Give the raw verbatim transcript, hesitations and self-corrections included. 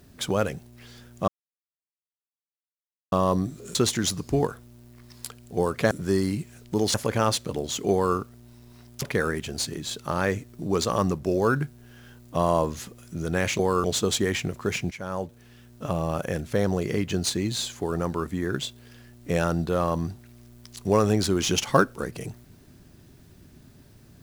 wedding. Um, Sisters of the Poor, or the little Catholic hospitals, or care agencies. I was on the board of the National Association of Christian Child uh, and Family Agencies for a number of years, and um, one of the things that was just heartbreaking